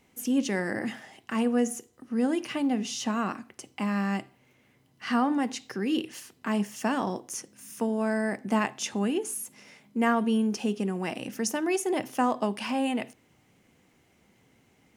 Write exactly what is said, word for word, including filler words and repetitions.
procedure, I was really kind of shocked at how much grief I felt for that choice now being taken away. For some reason, it felt okay, and it